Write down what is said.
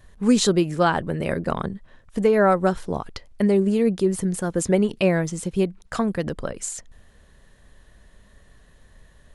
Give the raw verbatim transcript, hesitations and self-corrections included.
We shall be glad when they are gone, for they are a rough lot, and their leader gives himself as many airs as if he had conquered the place."